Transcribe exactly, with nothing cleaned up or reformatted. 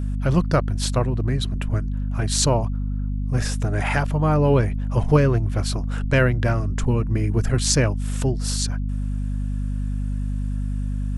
I looked up in startled amazement when I saw, less than a half a mile away, a whaling vessel bearing down toward me with her sail full set.